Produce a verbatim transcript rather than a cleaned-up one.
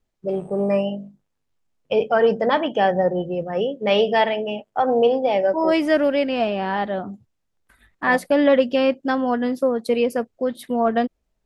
बिल्कुल नहीं। ए- और इतना भी क्या जरूरी है भाई, नहीं करेंगे और मिल जाएगा कुछ। कोई जरूरी नहीं है यार। हाँ। आजकल लड़कियां इतना मॉडर्न सोच रही है, सब कुछ मॉडर्न